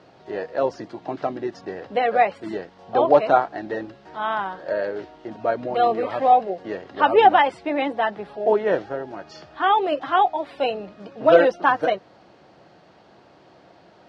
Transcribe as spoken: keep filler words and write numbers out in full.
Yeah, else it will contaminate the the rest. Uh, yeah, the okay. water, and then ah. uh, in, by morning there will be trouble. Yeah. Have, have you ever experienced that before? Oh yeah, very much. How many? How often? When very, you started?